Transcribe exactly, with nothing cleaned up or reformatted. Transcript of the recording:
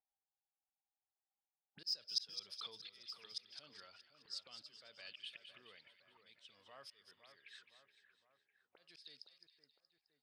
This episode of Cold Case Frozen Tundra is sponsored by Badger State Brewing, who make some of our favorite beers. Badger State's